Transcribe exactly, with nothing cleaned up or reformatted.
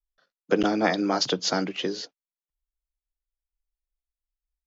Banana and mustard sandwiches.